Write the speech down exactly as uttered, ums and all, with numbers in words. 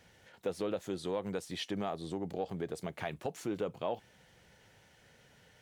Das soll dafür sorgen, dass die Stimme also so gebrochen wird, dass man keinen Popfilter braucht.